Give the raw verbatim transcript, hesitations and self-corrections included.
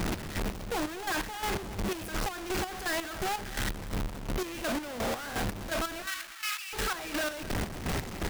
หนูอยากให้มีสักคนที่เข้าใจแล้วก็ดีกับหนูอ่ะแต่ตอนนี้ไม่มีใครเลย